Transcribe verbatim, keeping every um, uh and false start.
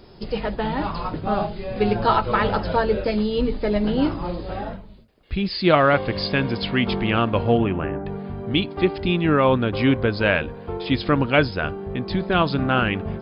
P C R F extends its reach beyond the Holy Land. Meet fifteen-year-old Najoud Bazel. She's from Gaza. In two thousand nine,